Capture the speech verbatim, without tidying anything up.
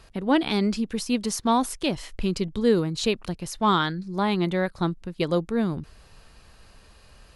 At one end he perceived a small skiff, painted blue and shaped like a swan, lying under a clump of yellow broom.